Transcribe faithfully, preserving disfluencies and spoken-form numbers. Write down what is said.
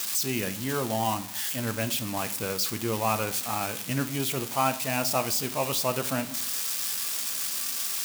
see, a year-long intervention like this. We do a lot of uh, interviews for the podcast. Obviously, we publish a lot of different